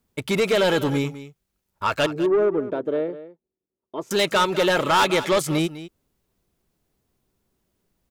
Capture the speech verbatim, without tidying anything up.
हें कितें केलां रे तुमी? हाका निवळ म्हणटात रे? असलें काम केल्यार राग येतलोच न्ही?